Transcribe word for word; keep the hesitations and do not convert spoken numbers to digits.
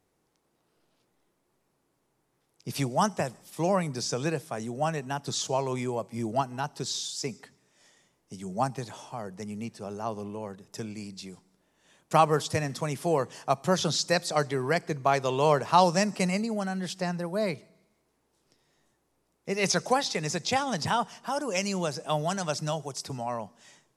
If you want that flooring to solidify, you want it not to swallow you up, you want not to sink, and you want it hard, then you need to allow the Lord to lead you. Proverbs ten and twenty-four, a person's steps are directed by the Lord. How then can anyone understand their way? It, it's a question, it's a challenge. How, how do any of us, one of us know what's tomorrow?